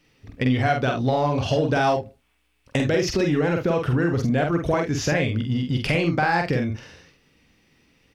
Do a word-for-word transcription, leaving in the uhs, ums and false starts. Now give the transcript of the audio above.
and you have that long holdout, and basically your N F L career was never quite the same. You, you came back and